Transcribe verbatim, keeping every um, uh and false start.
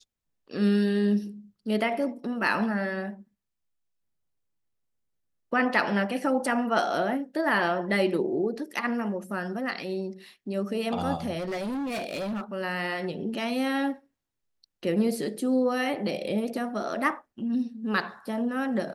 Ừm, người ta cứ bảo là quan trọng là cái khâu chăm vợ ấy, tức là đầy đủ thức ăn là một phần, với lại nhiều khi em có Ờ, thể lấy nghệ hoặc là những cái á, kiểu như sữa chua ấy để cho vợ đắp ừm, mặt cho nó đỡ